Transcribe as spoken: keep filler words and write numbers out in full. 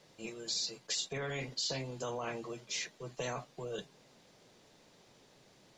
He was experiencing the language without words.